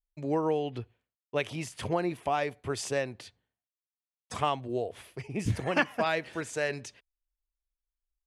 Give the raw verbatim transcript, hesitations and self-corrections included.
world, like he's twenty-five percent Tom Wolfe. He's twenty-five percent